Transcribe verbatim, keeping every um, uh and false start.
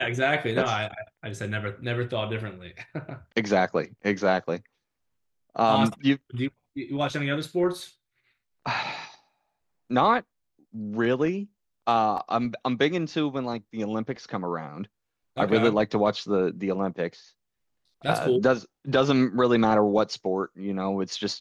Exactly. No, I, I just had never, never thought differently. Exactly. Exactly. Um, awesome. you, Do you, you watch any other sports? Not really. Uh, I'm, I'm big into when like the Olympics come around. Okay. I really like to watch the, the Olympics. That's cool. Uh, does, doesn't really matter what sport, you know, it's just